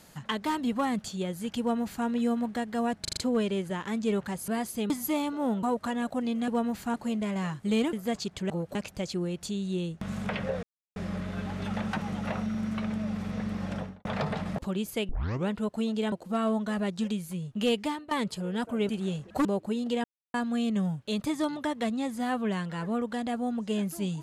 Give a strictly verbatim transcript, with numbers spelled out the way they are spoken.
agambibwa nti yaziikibwa mu faamu y'omugagga wa Towereza Angelo Kasibase muzeemu ngawukanako n'ennabwa mu faamu endala leero za kitulago kakita kiweetiiye. Poliisi abantu okuyingira mu kubaawo ng'abajulizi ng'egamba nti olunaku lw'ebirye kuba okuyingira mu eno ente z'omugagga nnya zaabulanga abooluganda b'omugenzi